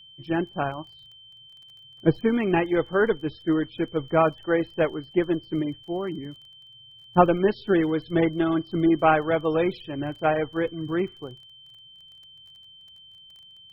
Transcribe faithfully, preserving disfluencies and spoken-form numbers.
Gentiles, assuming that you have heard of the stewardship of God's grace that was given to me for you, how the mystery was made known to me by revelation, as I have written briefly.